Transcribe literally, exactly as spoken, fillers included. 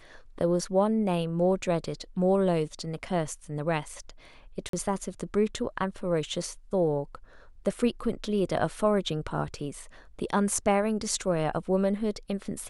There was one name more dreaded, more loathed and accursed than the rest. It was that of the brutal and ferocious Thorg, the frequent leader of foraging parties, the unsparing destroyer of womanhood, infancy